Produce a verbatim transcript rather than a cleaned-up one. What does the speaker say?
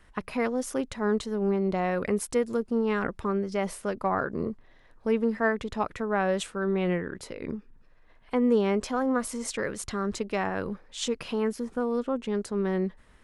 I carelessly turned to the window and stood looking out upon the desolate garden, leaving her to talk to Rose for a minute or two. And then, telling my sister it was time to go, shook hands with the little gentleman,